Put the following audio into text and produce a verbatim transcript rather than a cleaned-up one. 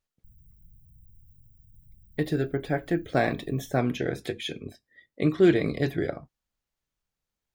It is a protected plant in some jurisdictions, including Israel.